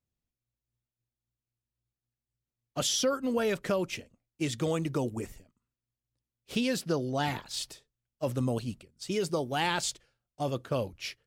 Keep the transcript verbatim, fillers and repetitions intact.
a certain way of coaching is going to go with him. He is the last of the Mohicans. He is the last of a coach